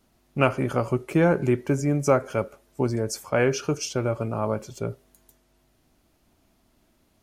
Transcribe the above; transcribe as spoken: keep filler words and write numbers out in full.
Nach ihrer Rückkehr lebte sie in Zagreb, wo sie als freie Schriftstellerin arbeitete.